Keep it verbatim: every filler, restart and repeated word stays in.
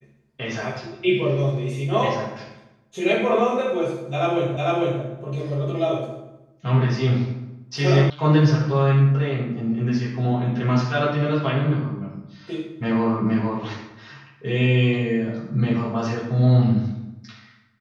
Exacto, ¿Y por dónde? Y si no, exacto. si no hay por dónde, pues da la vuelta, da la vuelta, porque por el otro lado está. Hombre, sí. Sí, sí, Bueno, condensar todo entre, en, en decir, como entre más clara tiene las vainas, mejor, weón. sí, Mejor, mejor. Eh, mejor va a ser como